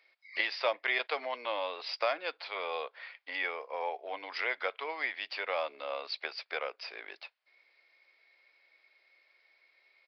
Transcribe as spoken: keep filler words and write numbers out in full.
И сам при этом он э, станет, э, и э, он уже готовый ветеран э, спецоперации ведь.